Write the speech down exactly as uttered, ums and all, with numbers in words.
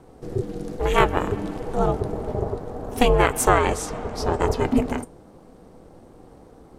I have a little thing that size, so that's why I picked that.